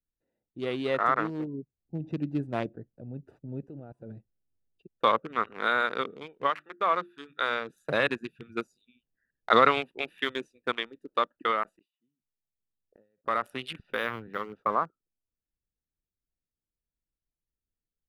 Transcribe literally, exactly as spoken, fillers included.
E aí é Caramba, tudo com tiro de sniper. É muito, muito massa, velho. que top, mano. É, eu, eu- eu acho muito da hora filme- é, séries e filmes assim. Agora um, um filme assim também muito top que eu assisti, Corações de Ferro, já ouviu falar?